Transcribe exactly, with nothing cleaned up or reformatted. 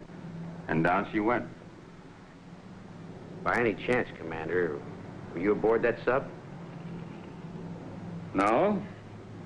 And down she went. By any chance, Commander, were you aboard that sub? No.